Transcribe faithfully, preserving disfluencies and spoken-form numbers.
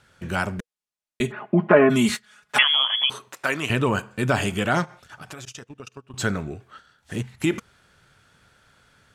garde utajených tajných headov Eda Hegera a teraz ešte túto štvrtú cenovú. Hej.